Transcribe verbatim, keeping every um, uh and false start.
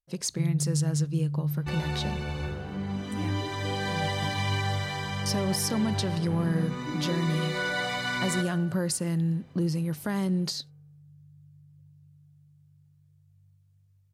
experiences as a vehicle for connection. Yeah. So, so much of your journey as a young person, losing your friend,